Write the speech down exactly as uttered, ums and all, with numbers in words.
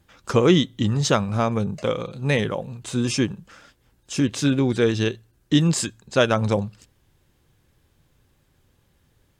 可以影响他们的内容资讯，去置入这些因子在当中。